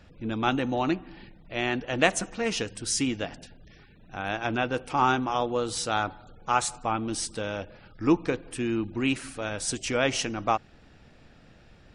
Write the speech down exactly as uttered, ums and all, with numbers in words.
in a Monday morning, and, and that's a pleasure to see that. Uh, another time I was uh, asked by Mister Luca to brief a situation about